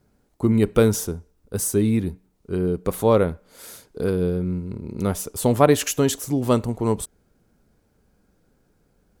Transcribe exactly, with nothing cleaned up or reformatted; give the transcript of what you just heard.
com a minha pança a sair uh, para fora. Uh, não é, são várias questões que se levantam quando uma pessoa...